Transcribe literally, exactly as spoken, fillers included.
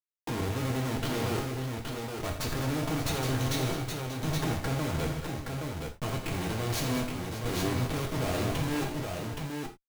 പച്ചക്കറികളെ കുറിച്ച് ആലോചിച്ച് ഇത് കേൾക്കേണ്ടതുണ്ട് കേൾക്കേണ്ടതുണ്ട് അവ കീടനാശിനി ഉപയോഗിക്കാത്തതായിരിക്കുമോ ഇതായിരിക്കുമോ